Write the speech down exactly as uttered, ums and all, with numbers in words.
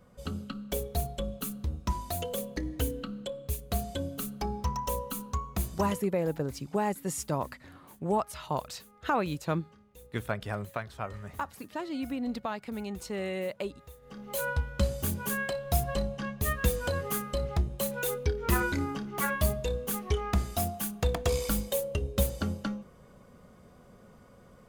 Where's the availability? Where's the stock? What's hot? How are you, Tom? Good, thank you, Helen. Thanks for having me. Absolute pleasure. You've been in Dubai coming into eight...